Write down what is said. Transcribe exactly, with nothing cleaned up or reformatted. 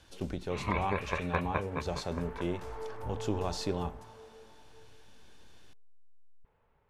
Zastupiteľstva ešte na májovom zasadnutí odsúhlasila